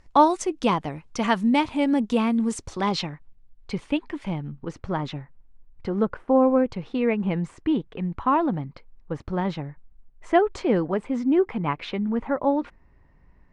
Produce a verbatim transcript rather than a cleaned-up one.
Altogether, to have met him again was pleasure. To think of him was pleasure. To look forward to hearing him speak in Parliament was pleasure. So, too, was his new connection with her old